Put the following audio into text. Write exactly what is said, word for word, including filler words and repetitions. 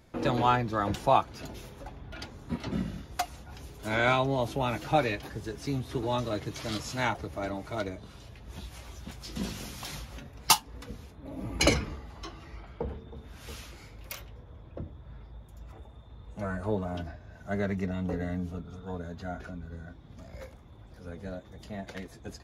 Them lines or I'm fucked. I almost want to cut it because it seems too long, like it's going to snap if I don't cut it. All right, hold on. I got to get under there and throw that jack under there because I got I can't. It's, it's